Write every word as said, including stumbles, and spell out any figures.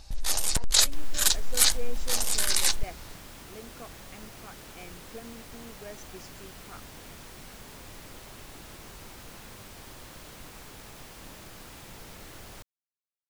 Association for the Deaf, Lengkok Empat and Clementi West Distripark.